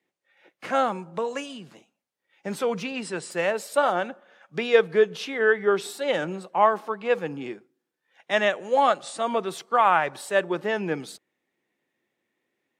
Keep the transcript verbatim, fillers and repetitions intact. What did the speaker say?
Come believing. And so Jesus says, Son, be of good cheer, your sins are forgiven you. And at once some of the scribes said within themselves,